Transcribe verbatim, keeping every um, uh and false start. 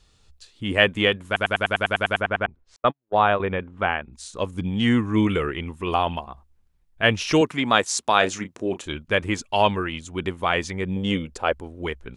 He had the advance some while in advance of the new ruler in Vlama, and shortly my spies reported that his armories were devising a new type of weapon.